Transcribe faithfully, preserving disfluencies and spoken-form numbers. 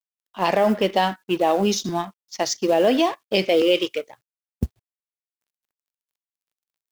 arraunketa, piraguismoa, saskibaloia eta igeriketa.